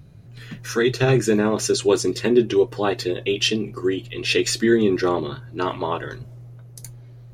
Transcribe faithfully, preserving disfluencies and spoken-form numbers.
Freytag's analysis was intended to apply to ancient Greek and Shakespearean drama, not modern.